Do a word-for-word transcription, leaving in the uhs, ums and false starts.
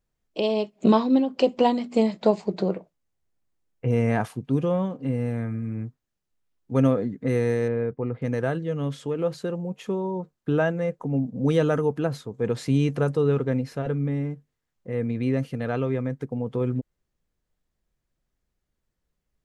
Eh, más o menos, ¿qué planes tienes tú a futuro? Eh, a futuro, em, bueno, eh, por lo general yo no suelo hacer muchos planes como muy a largo plazo, pero sí trato de organizarme eh, mi vida en general, obviamente, como todo el mundo